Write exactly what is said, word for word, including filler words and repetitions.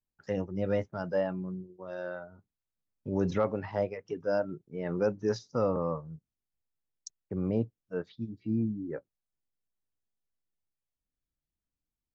في أغنية بقى اسمها دايموند و... ودراجون حاجة كده، يعني بجد يا اسطى كمية في في